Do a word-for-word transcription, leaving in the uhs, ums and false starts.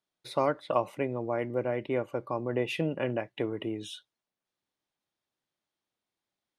Resorts offering a wide variety of accommodation and activities.